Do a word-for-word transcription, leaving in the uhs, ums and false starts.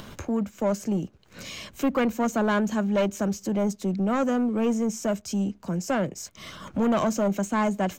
pulled forcefully. Frequent false alarms have led some students to ignore them, raising safety concerns. Muna also emphasized that